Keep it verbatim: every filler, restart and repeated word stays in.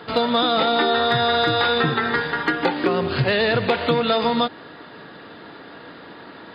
तमाम काम खैर बटोलवमा